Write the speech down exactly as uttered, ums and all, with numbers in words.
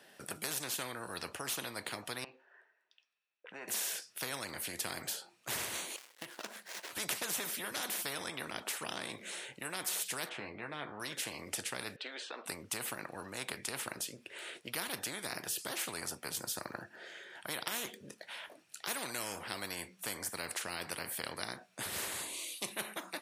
the business owner or the person in the company that's failing a few times. Because if you're not failing, you're not trying, you're not stretching, you're not reaching to try to do something different or make a difference. You, you got to do that, especially as a business owner. I mean, I, I don't know how many things that I've tried that I've failed at.